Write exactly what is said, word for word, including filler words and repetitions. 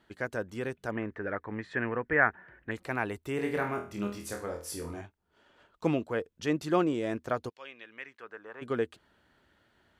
pubblicata direttamente dalla Commissione europea nel canale Telegram di Notizia Colazione. Comunque, Gentiloni è entrato poi nel merito delle regole che